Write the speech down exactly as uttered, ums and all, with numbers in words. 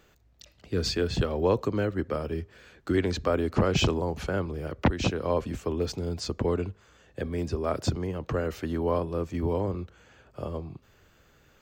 Yes, yes, y'all. Welcome, everybody. Greetings, Body of Christ, Shalom family. I appreciate all of you for listening and supporting. It means a lot to me. I'm praying for you all, love you all. And um,